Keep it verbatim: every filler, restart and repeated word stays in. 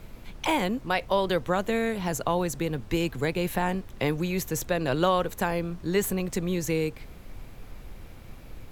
And my older brother has always been a big reggae fan, and we used to spend a lot of time listening to music.